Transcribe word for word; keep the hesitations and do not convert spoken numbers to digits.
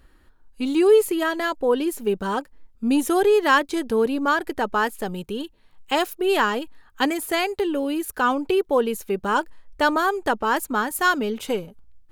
Louisiana police વિભાગ, Missouri રાજ્ય ધોરીમાર્ગ તપાસ સમિતિ, એફબીઆઈ અને સેન્ટ લુઇસ કાઉન્ટી પોલીસ વિભાગ તમામ તપાસમાં સામેલ છે.